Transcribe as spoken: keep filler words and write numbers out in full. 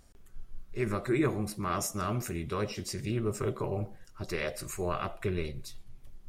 Evakuierungsmaßnahmen für die deutsche Zivilbevölkerung hatte er zuvor abgelehnt.